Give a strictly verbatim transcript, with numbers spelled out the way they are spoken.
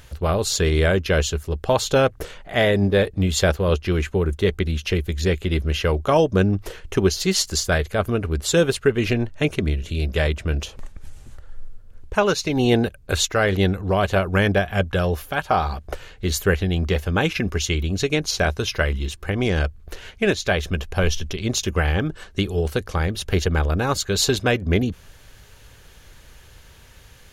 Wales C E O Joseph Laposta and uh, New South Wales Jewish Board of Deputies Chief Executive Michelle Goldman to assist the state government with service provision and community engagement. Palestinian-Australian writer Randa Abdel Fattah is threatening defamation proceedings against South Australia's Premier. In a statement posted to Instagram, the author claims Peter Malinauskas has made many